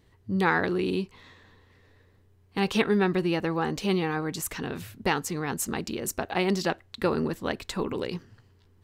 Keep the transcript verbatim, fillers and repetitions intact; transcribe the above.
gnarly. And I can't remember the other one. Tanya and I were just kind of bouncing around some ideas, but I ended up going with like totally.